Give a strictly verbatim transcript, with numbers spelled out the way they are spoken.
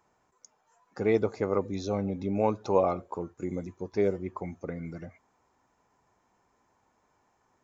Credo che avrò bisogno di molto alcool prima di potervi comprendere.